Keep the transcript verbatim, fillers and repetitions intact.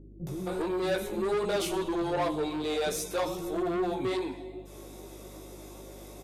هم يثنون صدورهم ليستخفوا منه